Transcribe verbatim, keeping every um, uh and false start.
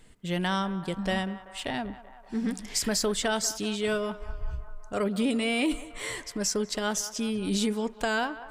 ženám, dětem, všem. Mm-hmm. Jsme součástí, že jo, rodiny, jsme součástí života.